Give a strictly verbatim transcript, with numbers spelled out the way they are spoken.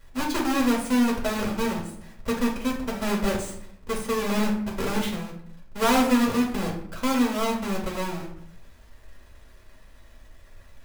Each of you has seen the planet Venus, the concatenary abyss, the silhouette of the ocean, rising and infinite, calling all from it below.